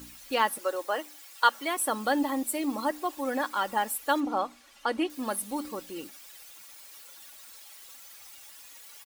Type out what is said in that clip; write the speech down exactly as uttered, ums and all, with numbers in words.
त्याचबरोबर आपल्या संबंधांचे महत्त्वपूर्ण आधारस्तंभ अधिक मजबूत होतील.